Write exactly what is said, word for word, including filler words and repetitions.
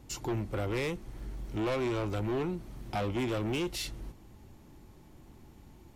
es compra bé, l'oli del damunt, el vi del mig